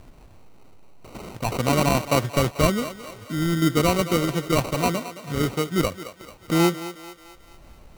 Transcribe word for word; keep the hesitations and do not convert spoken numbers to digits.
La semana vas a estar este año y literalmente le dices que la semana, le dices, mira, tú